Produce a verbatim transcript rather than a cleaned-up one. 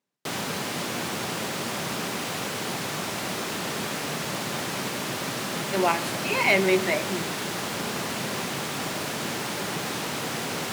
Eu acho que é no inverno.